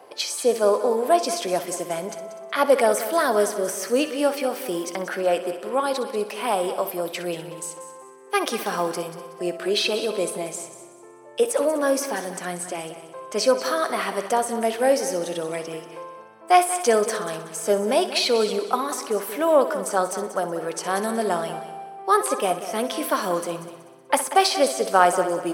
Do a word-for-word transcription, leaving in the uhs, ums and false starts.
civil or registry office event, Abigail's Flowers will sweep you off your feet and create the bridal bouquet of your dreams. Thank you for holding. We appreciate your business. It's almost Valentine's Day. Does your partner have a dozen red roses ordered already? There's still time, so make sure you ask your floral consultant when we return on the line. Once again, thank you for holding. A specialist advisor will be